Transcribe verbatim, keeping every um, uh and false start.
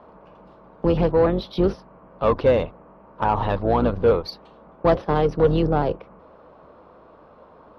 We have orange juice. Okay. I'll have one of those. What size would you like?